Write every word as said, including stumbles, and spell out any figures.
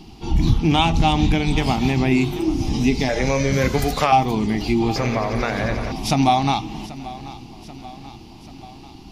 ना काम करने के बहाने भाई ये कह रही मम्मी मेरे को बुखार होने की वो संभावना है। संभावना